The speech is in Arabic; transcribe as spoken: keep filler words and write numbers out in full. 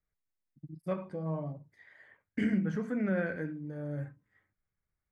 بالظبط اه. بشوف ان ال-